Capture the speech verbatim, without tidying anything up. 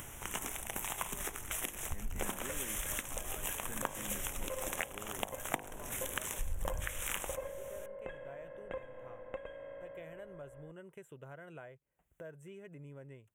मज़मूननि खे सुधारण लाइ तरजीह ॾिनी वञे।